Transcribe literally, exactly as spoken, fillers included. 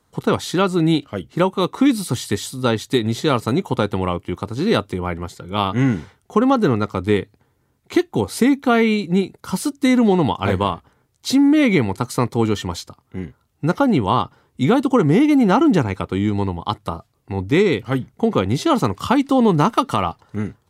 答えは知らずに、はい、平岡がクイズとして出題して西原さんに答えてもらうという形でやってまいりましたが、うん、これまでの中で結構正解にかすっているものもあれば、はい、珍名言もたくさん登場しました、うん、中には意外とこれ名言になるんじゃないかというものもあったので、はい、今回は西原さんの回答の中から、うん、